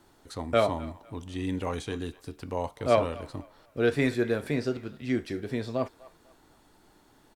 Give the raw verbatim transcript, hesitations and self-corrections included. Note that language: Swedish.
liksom, ja. som, och Gene drar sig lite tillbaka ja. sådär liksom. Och det finns ju, den finns ute på YouTube, det finns sådana